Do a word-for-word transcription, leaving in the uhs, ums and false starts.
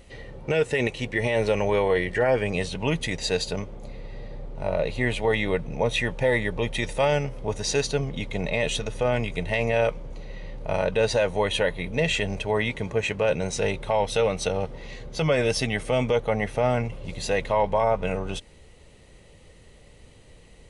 Another thing to keep your hands on the wheel while you're driving is the Bluetooth system. Uh, here's where you would, once you pair your Bluetooth phone with the system, you can answer the phone, you can hang up. Uh, it does have voice recognition to where you can push a button and say call so-and-so. Somebody that's in your phone book on your phone, you can say call Bob, and it'll just